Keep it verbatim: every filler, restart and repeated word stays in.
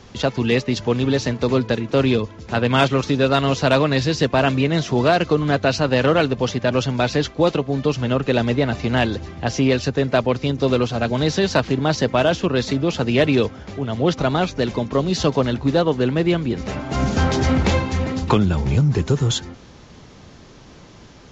azules disponibles en todo el territorio. Además, los ciudadanos aragoneses se paran bien en su hogar, con una tasa de error al depositar los envases cuatro puntos menor que la media nacional. Así, el setenta por ciento de los aragoneses afirma separar sus residuos a diario, una muestra más del compromiso con el cuidado del medio ambiente. Con la unión de todos,